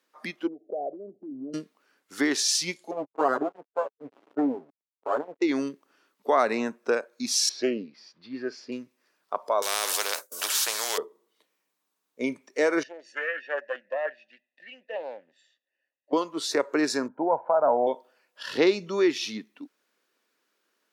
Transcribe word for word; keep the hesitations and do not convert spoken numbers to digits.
capítulo quarenta e um, versículo quarenta e seis. quarenta e um, quarenta e seis. Diz assim a palavra do Senhor. Era José já da idade de trinta anos, quando se apresentou a Faraó, rei do Egito.